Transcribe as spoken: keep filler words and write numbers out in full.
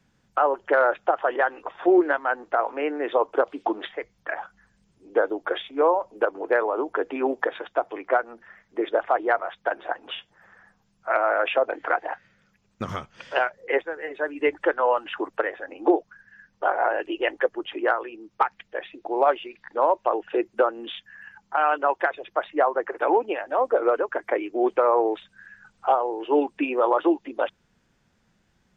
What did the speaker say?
el que està fallant fonamentalment és el propi concepte d'educació, de model educatiu que s'està aplicant des de fa ja bastants anys. Uh, això d'entrada. Uh-huh. uh, és, és evident que no ens sorpresa ningú. Uh, diguem que potser hi ha l'impacte psicològic, no?, pel fet, doncs, en el cas especial de Catalunya, no?, que, bueno, que ha caigut els, els últim, les últimes